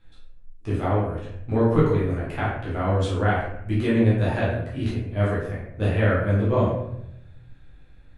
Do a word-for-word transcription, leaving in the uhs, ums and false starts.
Devoured, more quickly than a cat devours a rat, beginning at the head and eating everything, the hair and the bone.